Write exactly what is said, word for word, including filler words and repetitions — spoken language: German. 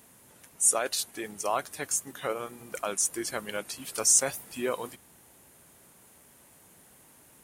Seit den Sargtexten können als Determinativ das Seth-Tier und